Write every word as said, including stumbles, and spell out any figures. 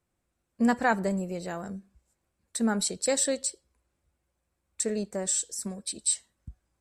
Naprawdę nie wiedziałem, czy mam się cieszyć, czyli też smucić.